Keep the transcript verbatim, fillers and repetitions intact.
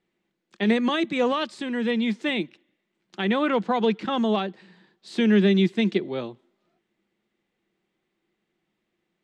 And it might be a lot sooner than you think. I know it'll probably come a lot sooner than you think it will.